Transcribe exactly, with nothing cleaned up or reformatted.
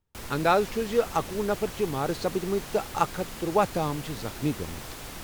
اندازٕ چھُ زِ اکۄہُ نفر چھِ مارٕ سپٕدمٕتۍ تہٕ اکھ ہتھ ترٗوہَ تام چھِ زخمی گٔمٕتۍ۔